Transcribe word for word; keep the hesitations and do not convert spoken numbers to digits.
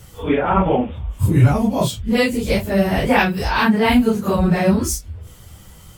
Goedenavond. Goedenavond, Bas. Leuk dat je even ja, aan de lijn wilt komen bij ons.